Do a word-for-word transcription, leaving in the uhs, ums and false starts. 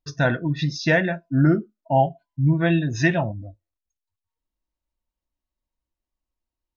postale officielle le en Nouvelle-Zélande.